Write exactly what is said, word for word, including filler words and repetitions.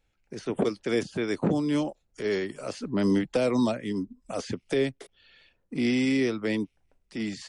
Eso fue el trece de junio, eh, me invitaron, a, acepté, y el veintiséis